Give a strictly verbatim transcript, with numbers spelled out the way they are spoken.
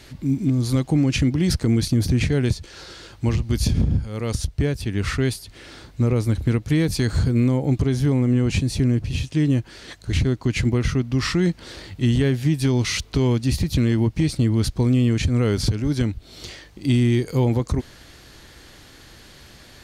знакомы очень близко, мы с ним встречались, может быть, раз пять или шесть на разных мероприятиях, но он произвел на меня очень сильное впечатление, как человек очень большой души, и я видел, что действительно его песни, его исполнение очень нравятся людям, и он вокруг